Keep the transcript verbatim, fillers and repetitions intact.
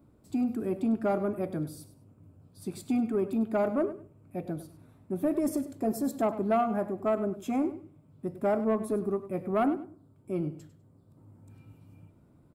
sixteen to eighteen carbon atoms. sixteen to eighteen carbon atoms. The fatty acid consists of a long hydrocarbon chain with carboxyl group at one end.